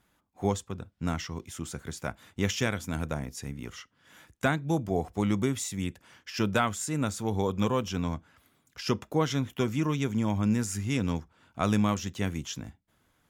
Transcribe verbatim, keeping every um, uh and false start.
Господа нашого Ісуса Христа. Я ще раз нагадаю цей вірш. «Так бо Бог полюбив світ, що дав Сина Свого однородженого, щоб кожен, хто вірує в Нього, не згинув, але мав життя вічне».